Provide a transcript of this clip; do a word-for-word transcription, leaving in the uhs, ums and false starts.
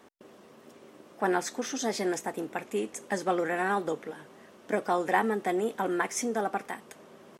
Quan els cursos hagin estat impartits, es valoraran el doble, però caldrà mantenir el màxim de l'apartat.